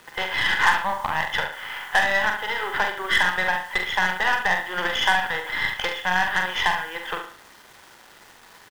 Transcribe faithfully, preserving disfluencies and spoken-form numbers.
هرمان خواهد شد. همچنین روزهای دوشنبه و سه شنبه هم در جنوب شرق کشور همین شرایط رو